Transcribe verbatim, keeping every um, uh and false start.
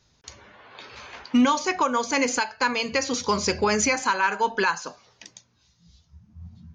No se conocen exactamente sus consecuencias a largo plazo.